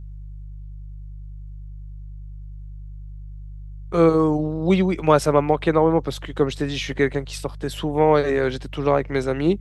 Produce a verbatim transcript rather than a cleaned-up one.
Euh, oui, oui, moi ça m'a manqué énormément parce que comme je t'ai dit, je suis quelqu'un qui sortait souvent et euh, j'étais toujours avec mes amis.